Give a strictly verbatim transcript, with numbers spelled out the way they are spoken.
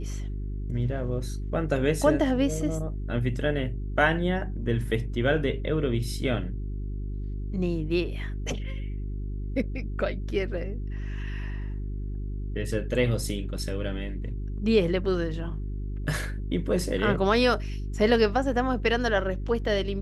Mira vos, ¿cuántas veces ¿Cuántas veces? anfitrión en España del Festival de Eurovisión? Ni idea. Cualquier. Debe ser tres o cinco seguramente. diez le puse yo. Y puede ser, Ah, ¿eh? como yo. ¿Sabes lo que pasa? Estamos esperando la respuesta del